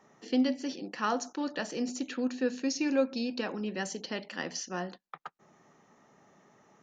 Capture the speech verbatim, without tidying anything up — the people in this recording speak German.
Befindet sich in Karlsburg das Institut für Physiologie der Universität Greifswald.